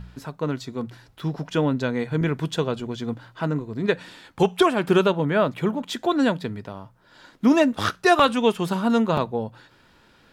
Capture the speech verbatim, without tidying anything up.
사건을 지금 두 국정원장의 혐의를 붙여가지고 지금 하는 거거든요. 근데 법적으로 잘 들여다보면 결국 직권남용죄입니다. 눈에 확 떼가지고 조사하는 거하고